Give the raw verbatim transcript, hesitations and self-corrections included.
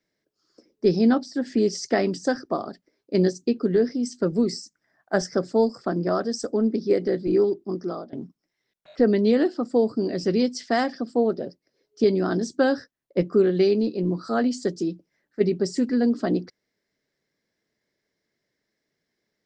Die Henopsrivier skuim sigbaar en is ekologies verwoes as gevolg van jare se onbeheerde rioolontlading. Kriminele vervolging is reeds ver gevorder teen Johannesburg, Ekurhuleni en Mogale City vir die besoedeling van die